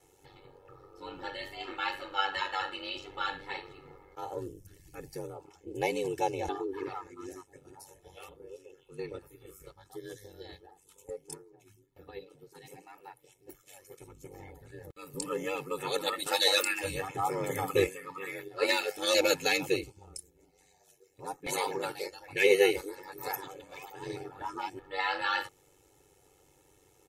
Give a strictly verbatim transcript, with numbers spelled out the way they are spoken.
सोनभद्र से हमारे संवाददाता दिनेश उपाध्याय की। नहीं नहीं उनका नहीं आ लाइन से जाइए जाइए।